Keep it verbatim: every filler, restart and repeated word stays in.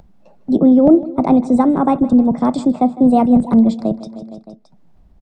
Die Union hat eine Zusammenarbeit mit den demokratischen Kräften Serbiens angestrebt.